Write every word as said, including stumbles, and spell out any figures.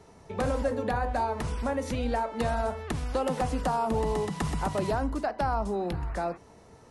Belum tentu datang, mana silapnya? Tolong kasih tahu apa yang ku tak tahu. Kau